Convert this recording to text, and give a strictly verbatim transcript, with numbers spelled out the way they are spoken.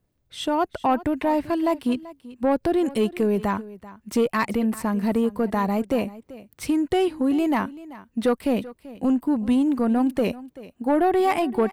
ᱥᱚᱛ auto driver ᱞᱟᱹᱜᱤᱫ ᱵᱚᱛᱚᱨᱤᱧ ᱟᱹᱭᱠᱟᱹᱣ ᱮᱫᱟ ᱡᱮ ᱟᱡᱨᱮᱱ ᱥᱟᱸᱜᱷᱟᱨᱤᱭᱟᱹ ᱠᱚ ᱫᱟᱨᱟᱭᱛᱮ ᱪᱷᱤᱱᱛᱟᱹᱭ ᱦᱩᱭ ᱞᱮᱱᱟ ᱡᱚᱠᱷᱮᱡ ᱩᱱᱠᱩ ᱵᱤᱱ ᱜᱚᱱᱚᱝ ᱛᱮ ᱜᱚᱲᱚ ᱨᱮᱭᱟᱜ ᱮ ᱜᱚᱴᱟ